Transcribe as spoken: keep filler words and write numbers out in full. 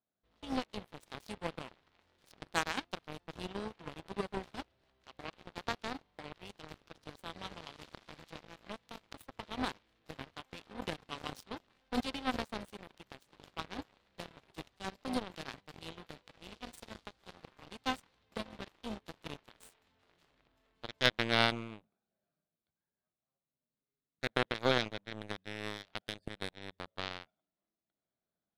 hingga investasi bodong. Sementara terkait pemilu dua ribu dua puluh empat, Kapolri menyatakan Polri telah bekerjasama melalui perjanjian nota kesepahaman dengan K P U dan Bawaslu menjadi landasan sinergitas di lapangan dan mewujudkan penyelenggaraan pemilu dan pemilihan serentak yang berkualitas dan berintegritas. Terkait dengan T P P O yang tadi menjadi atensi dari Bapak